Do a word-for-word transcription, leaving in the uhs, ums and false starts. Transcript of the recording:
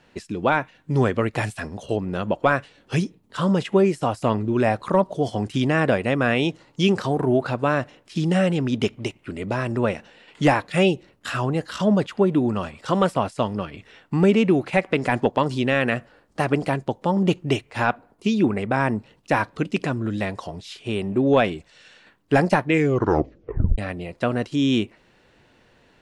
หรือว่าหน่วยบริการสังคมนะบอกว่าเฮ้ยเข้ามาช่วยสอดส่องดูแลครอบครัวของทีน่าหน่อยได้ไหมยิ่งเขารู้ครับว่าทีน่าเนี่ยมีเด็กๆอยู่ในบ้านด้วยอยากให้เขาเนี่ยเข้ามาช่วยดูหน่อยเข้ามาสอดส่องหน่อยไม่ได้ดูแค่เป็นการปกป้องทีน่านะแต่เป็นการปกป้องเด็กๆครับที่อยู่ในบ้านจากพฤติกรรมรุนแรงของเชนด้วยหลังจากได้รับงานเนี่ยเจ้าหน้าที่